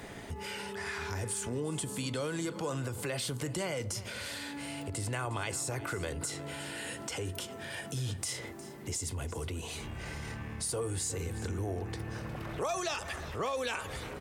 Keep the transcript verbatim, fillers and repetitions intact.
I have sworn to feed only upon the flesh of the dead. It is now my sacrament. Take, eat. This is my body. So saith the Lord. Roll up! Roll up!